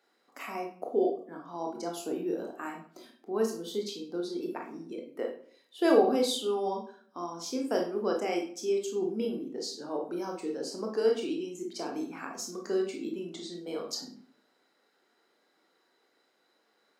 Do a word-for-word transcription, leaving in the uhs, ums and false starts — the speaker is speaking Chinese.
开阔，然后比较随遇而安，不会什么事情都是一板一眼的。所以我会说，呃，新粉如果在接触命理的时候，不要觉得什么格局一定是比较厉害，什么格局一定就是没有成